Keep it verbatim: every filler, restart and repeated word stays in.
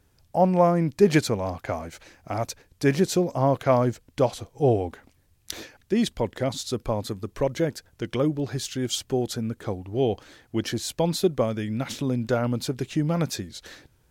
online digital archive at digital archive dot org. These podcasts are part of the project The Global History of Sport in the Cold War, which is sponsored by the National Endowment of the Humanities.